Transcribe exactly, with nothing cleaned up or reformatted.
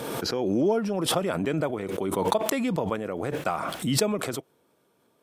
그래서 오월 중으로 처리 안 된다고 했고 이거 껍데기 법안이라고 했다. 이 점을 계속